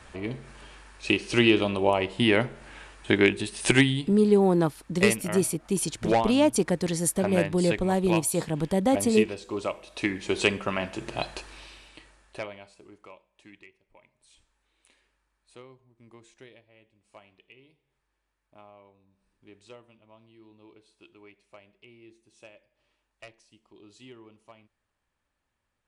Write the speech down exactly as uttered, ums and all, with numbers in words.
See, three is on the Y here. So you go just three миллионов двести десять тысяч предприятий, которые составляют более половины всех работодателей. And see, this goes up to two, so it's incremented that, telling us that we've got two data points. So we can go straight ahead and find A. Um, the observant among you will notice that the way to find A is to set x equal to zero and find